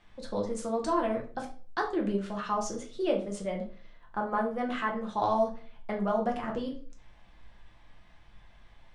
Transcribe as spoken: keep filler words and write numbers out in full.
told his little daughter of other beautiful houses he had visited, among them Haddon Hall and Welbeck Abbey.